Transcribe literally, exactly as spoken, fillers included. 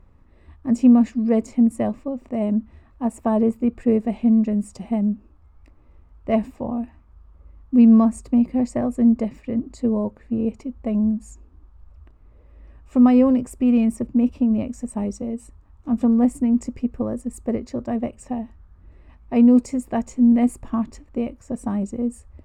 and he must rid himself of them as far as they prove a hindrance to him. Therefore, we must make ourselves indifferent to all created things. From my own experience of making the exercises, and from listening to people as a spiritual director, I noticed that in this part of the exercises,